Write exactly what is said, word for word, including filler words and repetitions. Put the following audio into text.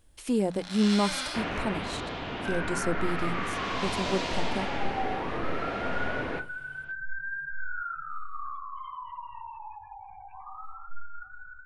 Fear that you must be punished for your disobedience, little woodpecker.